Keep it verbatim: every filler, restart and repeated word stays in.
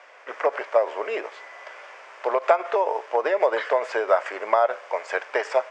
el propio Estados Unidos. Por lo tanto, podemos entonces afirmar con certeza